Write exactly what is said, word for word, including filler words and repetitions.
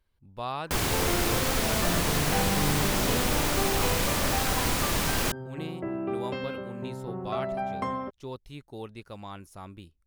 बाद उ'नें नवंबर उन्नी सौ बाह्ट च चौथी कोर दी कमान सांभी।